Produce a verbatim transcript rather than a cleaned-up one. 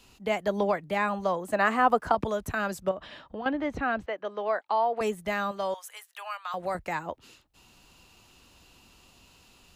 that the Lord downloads. And I have a couple of times, but one of the times that the Lord always downloads is during my workout.